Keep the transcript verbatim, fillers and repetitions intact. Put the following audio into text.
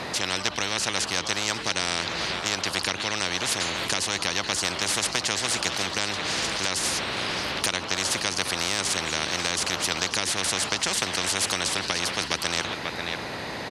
Nacional de pruebas a las que ya tenían para identificar coronavirus en caso de que haya pacientes sospechosos y que cumplan las características definidas en la, en la descripción de caso sospechoso. Entonces con esto el país pues va a tener, va a tener